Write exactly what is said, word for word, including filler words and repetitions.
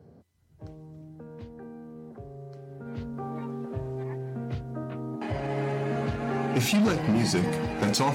If you like music, that's all